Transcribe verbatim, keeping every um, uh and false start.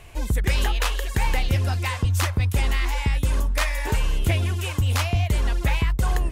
Boosie badass. That liquor got me tripping. Can I have you, girl? Can you get me head in the bathroom?